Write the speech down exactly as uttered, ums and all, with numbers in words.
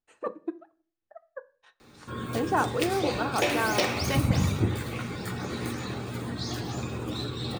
很少，因为我们好像在想。